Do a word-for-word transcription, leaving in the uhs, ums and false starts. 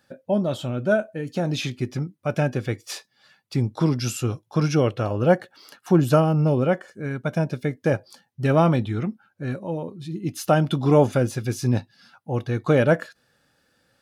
Ondan sonra da kendi şirketim Patent Effect'in kurucusu, kurucu ortağı olarak full zamanlı olarak Patent Effect'te devam ediyorum. O It's Time to Grow felsefesini ortaya koyarak